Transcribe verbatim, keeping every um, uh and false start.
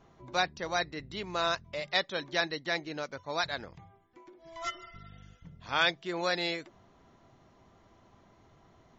batte wadde dimma e etol jande janginoɓe ko waɗano hanki woni